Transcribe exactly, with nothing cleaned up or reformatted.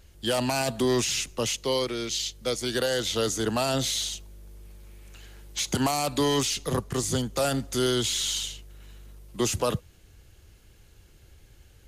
e amados pastores das igrejas irmãs, estimados representantes dos partidos